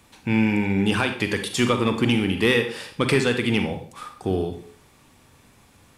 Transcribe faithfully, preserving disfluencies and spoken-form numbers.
うんに入っていた中核の国々で、まあ、経済的にもこ